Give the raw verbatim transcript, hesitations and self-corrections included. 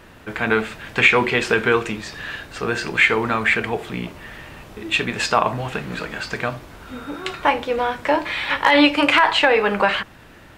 kind of to showcase their abilities. So this little show now should hopefully, it should be the start of more things, I guess, to come. Mm-hmm. Thank you, Marco. And you can catch Rhoi yn Gwahanol